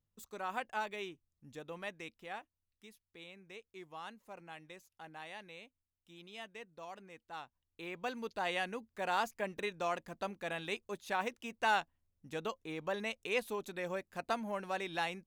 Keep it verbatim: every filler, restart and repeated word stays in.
ਮੁਸਕਰਾਹਟ ਆ ਗਈ ਜਦੋਂ ਮੈਂ ਦੇਖਿਆ ਕਿ ਸਪੇਨ ਦੇ ਇਵਾਨ ਫਰਨਾਂਡੀਜ਼ ਅਨਾਇਆ ਨੇ ਕੀਨੀਆ ਦੇ ਦੌੜ ਨੇਤਾ ਏਬਲ ਮੁਤਾਇਆ ਨੂੰ ਕਰਾਸ ਕੰਟਰੀ ਦੌੜ ਖ਼ਤਮ ਕਰਨ ਲਈ ਉਤਸ਼ਾਹਿਤ ਕੀਤਾ ਜਦੋਂ ਏਬਲ ਨੇ ਇਹ ਸੋਚਦੇ ਹੋਏ ਖ਼ਤਮ ਹੋਣ ਵਾਲੀ ਲਾਈਨ